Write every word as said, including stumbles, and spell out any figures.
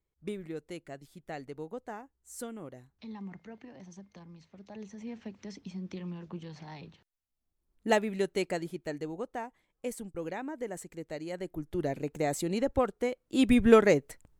Biblioteca Digital de Bogotá, Sonora. El amor propio es aceptar mis fortalezas y defectos y sentirme orgullosa de ello. La Biblioteca Digital de Bogotá es un programa de la Secretaría de Cultura, Recreación y Deporte y Biblored.